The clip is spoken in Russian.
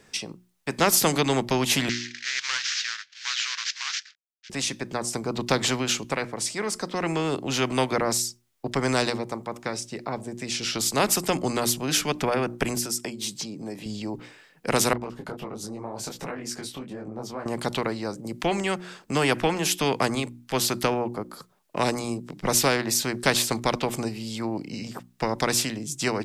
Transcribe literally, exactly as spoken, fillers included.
В две тысячи пятнадцатом году мы получили в две тысячи пятнадцатом году также вышел Triforce Heroes, который мы уже много раз упоминали в этом подкасте, а в две тысячи шестнадцатом у нас вышла Twilight Princess эйч ди на Wii U, разработкой которой занималась австралийская студия, название которой я не помню, но я помню, что они после того, как они прославились своим качеством портов на Wii U и их попросили сделать